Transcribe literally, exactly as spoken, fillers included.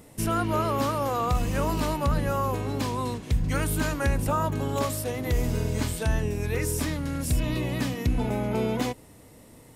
Sabah yoluma yol, gözüme tablo senin güzel resimsin.